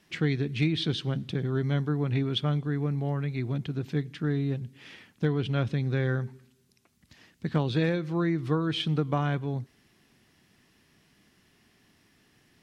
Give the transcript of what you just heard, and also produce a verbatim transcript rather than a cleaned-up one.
tree that Jesus went to. Remember when he was hungry one morning, he went to the fig tree and there was nothing there. Because every verse in the Bible